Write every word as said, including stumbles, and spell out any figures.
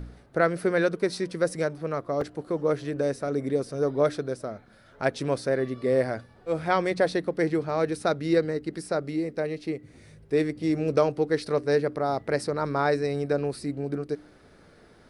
Pra mim foi melhor do que se eu tivesse ganhado por nocaute, porque eu gosto de dar essa alegria ao Santos, eu gosto dessa atmosfera de guerra. Eu realmente achei que eu perdi o round, eu sabia, minha equipe sabia, então a gente teve que mudar um pouco a estratégia para pressionar mais ainda no segundo e no terceiro.